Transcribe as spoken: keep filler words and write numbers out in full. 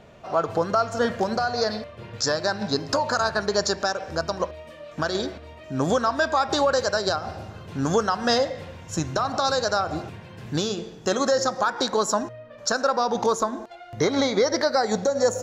వాడు పొందాల్సినవి పొందాలి అని జగన్ ఎంతో ఖరాఖండిగా చెప్పారు గతంలో. మరి నువ్వు నమ్మే పార్టీ ఓడే కదయ్యా, నువ్వు నమ్మే సిద్ధాంతాలే కదా అవి. నీ తెలుగుదేశం పార్టీ కోసం, చంద్రబాబు కోసం ఢిల్లీ వేదికగా యుద్ధం చేస్తూ